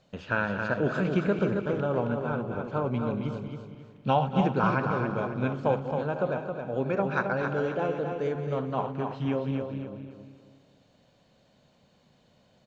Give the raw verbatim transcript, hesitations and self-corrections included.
ใช่ใช่โอ้แค่คิดก็ตื่นเต้นแล้วลองนึกภาพดูแบบถ้าเรามีเงินยี่สิบเนาะยี่สิบล้านก็แบบเงินสดแล้วก็แบบโอ้ไม่ต้องหักอะไรเลยได้เต็มเต็มนอนๆเพียวๆ